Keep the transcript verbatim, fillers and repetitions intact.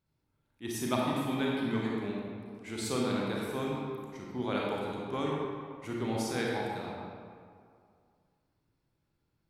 Et c'est Martine Fournel qui me répond. Je sonne à l'interphone, je cours à la porte de Paul, je commençais à être en retard.